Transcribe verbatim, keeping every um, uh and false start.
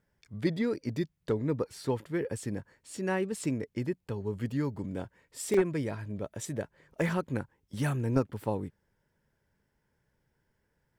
Video edit ꯇꯧꯅꯕ software ꯑꯁꯤꯅ ꯁꯤꯟꯅꯥꯏꯕꯁꯤꯡꯅ edit ꯇꯧꯕ ꯚꯤꯗꯤꯑꯣꯒꯨꯝꯅ ꯁꯦꯝꯕ ꯌꯥꯍꯟꯕ ꯑꯁꯤꯗ ꯑꯩꯍꯥꯛꯅ ꯌꯥꯝꯅ ꯉꯛꯄ ꯐꯥꯎꯏ ꯫